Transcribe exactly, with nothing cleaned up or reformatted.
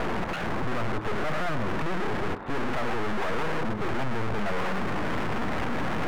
Durante su etapa en el club ejerció el cargo de jugador y segundo entrenador.